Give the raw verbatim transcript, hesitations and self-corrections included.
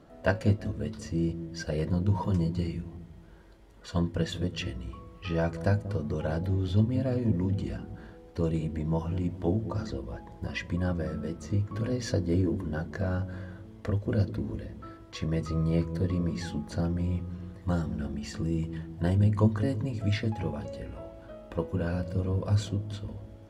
Takéto veci sa jednoducho nedejú. Som presvedčený, že ak takto do radu zomierajú ľudia, ktorí by mohli poukazovať na špinavé veci, ktoré sa dejú v en á ká, prokuratúre či medzi niektorými sudcami, mám na mysli najmä konkrétnych vyšetrovateľov, prokurátorov a sudcov.